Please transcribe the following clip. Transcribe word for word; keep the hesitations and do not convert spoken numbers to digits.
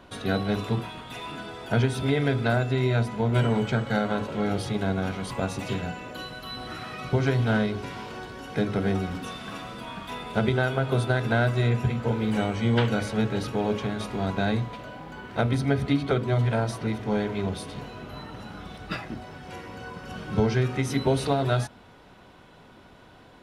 adventu a že smieme v nádeji a s dôverou očakávať Tvojho Syna, nášho Spasiteľa. Požehnaj tento veniec, aby nám ako znak nádeje pripomínal život a sväté spoločenstvo a daj, aby sme v týchto dňoch rástli v Tvojej milosti. Bože, Ty si poslal nás